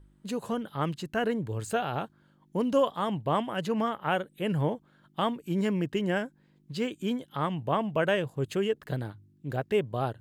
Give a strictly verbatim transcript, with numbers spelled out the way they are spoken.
ᱡᱚᱠᱷᱚᱱ ᱟᱢ ᱪᱮᱛᱟᱱ ᱨᱮᱧ ᱵᱷᱚᱨᱥᱟᱜᱼᱟ ᱩᱱᱫᱚ ᱟᱢ ᱵᱟᱢ ᱟᱸᱡᱚᱢᱟ ᱟᱨ ᱮᱱᱦᱚᱸ ᱟᱢ ᱤᱧᱮᱢ ᱢᱤᱛᱟᱹᱧᱟ ᱡᱮ ᱤᱧ ᱟᱢ ᱵᱟᱢ ᱵᱟᱰᱟᱭ ᱦᱚᱪᱚᱭᱮᱫ ᱠᱟᱱᱟ ? (ᱜᱟᱛᱮ ᱵᱟᱨ)